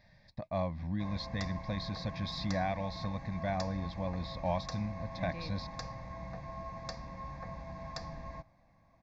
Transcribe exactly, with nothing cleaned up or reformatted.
of real estate in places such as Seattle, Silicon Valley, as well as Austin, Texas. Indeed.